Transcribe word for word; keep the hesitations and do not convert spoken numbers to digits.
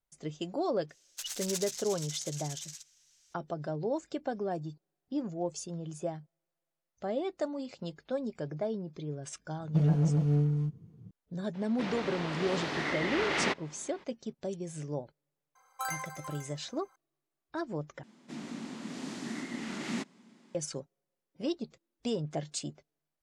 острых иголок, что не дотронешься даже, а по головке погладить и вовсе нельзя. Поэтому их никто никогда и не приласкал ни разу. Но одному доброму ежику-калинчику все-таки повезло. Как это произошло? А вот как. В лесу, видит, пень торчит.